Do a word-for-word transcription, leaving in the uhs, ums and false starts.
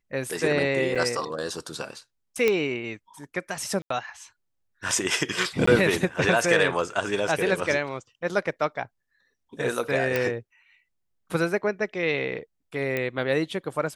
Decir mentiras, Este, todo eso, tú sabes. sí, ¿qué tal si son todas? Así, pero en fin, así las Entonces, queremos, así las así las queremos. queremos, es lo que toca. Es lo que hay. Este, pues haz de cuenta que, que me había dicho que fuera